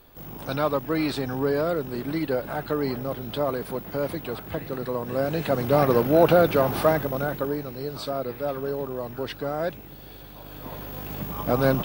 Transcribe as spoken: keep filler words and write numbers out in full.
Another breeze in rear, and the leader, Acarine, not entirely foot perfect, just pecked a little on landing, coming down to the water. John Frankham on Acarine on the inside of Valerie Alder on Bush Guide. And then